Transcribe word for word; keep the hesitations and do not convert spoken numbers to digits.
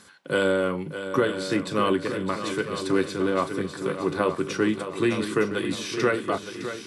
Um, great to see Tonali getting match fitness to Italy. I think that would help a treat. Pleased for him that he's straight back